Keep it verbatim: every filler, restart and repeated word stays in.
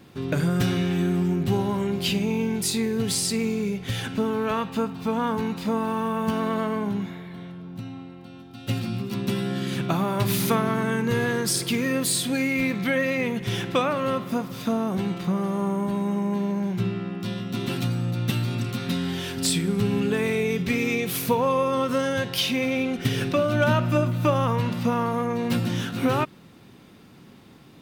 A newborn king to see, pa-ra-pa-pum-pum. Our finest gifts we bring, pa-ra-pa-pum-pum. To lay before the king, pa-ra-pa-pum-pum.